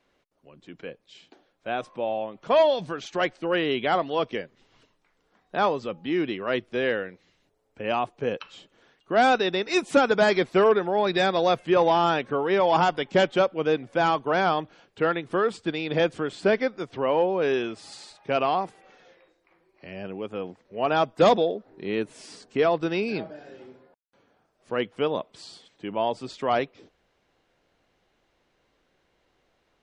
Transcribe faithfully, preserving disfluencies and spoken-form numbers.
one two pitch. Fastball and called for strike three. Got him looking. That was a beauty right there. And payoff pitch. Grounded and inside the bag at third and rolling down the left field line. Carrillo will have to catch up with it in foul ground. Turning first, Deneen heads for second. The throw is cut off. And with a one-out double, it's Cale Deneen. Frank Phillips. Two balls to strike.